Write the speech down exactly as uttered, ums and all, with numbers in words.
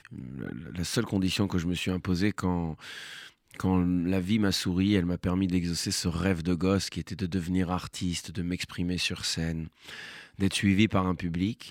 La, la seule condition que je me suis imposée quand, quand la vie m'a souri, elle m'a permis d'exaucer ce rêve de gosse qui était de devenir artiste, de m'exprimer sur scène, d'être suivi par un public.